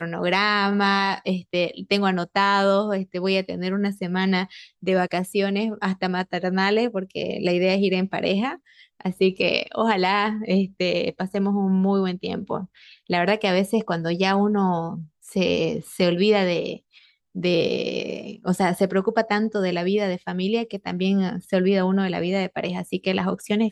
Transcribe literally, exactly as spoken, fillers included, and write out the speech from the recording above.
cronograma, este, tengo anotado, este, voy a tener una semana de vacaciones hasta maternales porque la idea es ir en pareja, así que ojalá este, pasemos un muy buen tiempo. La verdad que a veces cuando ya uno se, se olvida de, de, o sea, se preocupa tanto de la vida de familia que también eh, se olvida uno de la vida de pareja, así que las opciones